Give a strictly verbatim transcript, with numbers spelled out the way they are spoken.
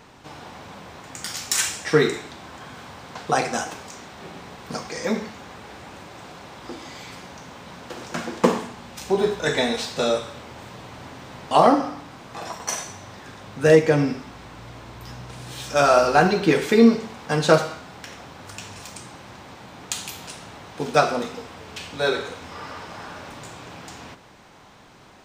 three, like that. Okay. Put it against the arm. They can uh, landing gear fin and just put that one in. Let it go.